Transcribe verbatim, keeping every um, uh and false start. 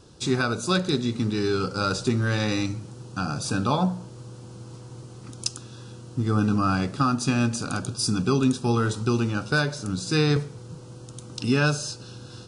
Once you have it selected, you can do uh, Stingray uh, send all. You go into my content, I put this in the buildings folder, building F X, I'm going to save, yes.